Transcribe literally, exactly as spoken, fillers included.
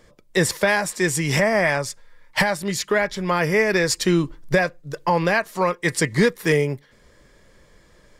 as fast as he has, has me scratching my head as to that on that front, it's a good thing.